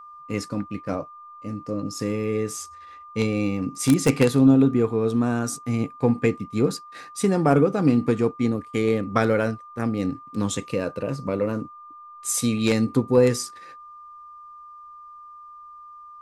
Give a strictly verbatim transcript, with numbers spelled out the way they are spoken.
es complicado. Entonces, eh, sí, sé que es uno de los videojuegos más eh, competitivos. Sin embargo, también pues yo opino que Valorant también no se queda atrás. Valorant, si bien tú puedes